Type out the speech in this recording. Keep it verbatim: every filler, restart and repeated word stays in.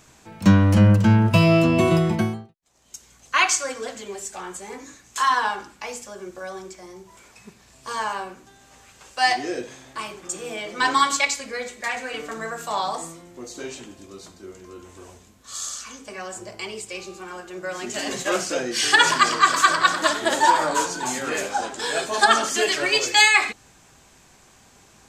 I actually lived in Wisconsin. Um, I used to live in Burlington. Um, but you did? I did. My mom, she actually graduated from River Falls. What station did you listen to when you lived in Burlington? I don't think I listened to any stations when I lived in Burlington. I was going to say, it's our listening area. Did it reach there?